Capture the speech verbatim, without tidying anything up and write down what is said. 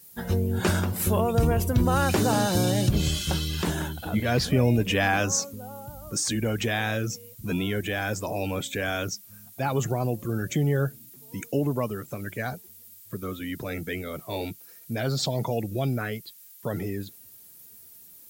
For the rest of my life. You guys feeling the jazz, the pseudo jazz, the neo jazz, the almost jazz? That was Ronald Bruner Junior, the older brother of Thundercat, for those of you playing bingo at home. And that is a song called One Night from his